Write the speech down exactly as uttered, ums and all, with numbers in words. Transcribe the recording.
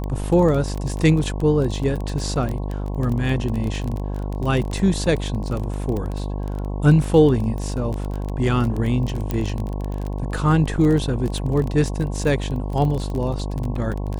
Before us, distinguishable as yet to sight or imagination, lie two sections of a forest, unfolding itself beyond range of vision, the contours of its more distant section almost lost in darkness.